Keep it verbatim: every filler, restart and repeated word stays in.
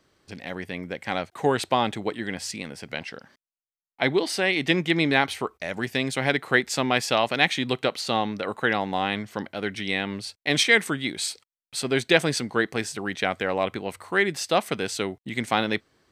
and everything that kind of correspond to what you're going to see in this adventure. I will say it didn't give me maps for everything, so I had to create some myself and actually looked up some that were created online from other G Ms and shared for use. So there's definitely some great places to reach out there. A lot of people have created stuff for this, so you can find that they